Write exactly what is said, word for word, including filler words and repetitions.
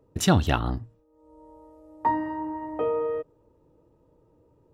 教养。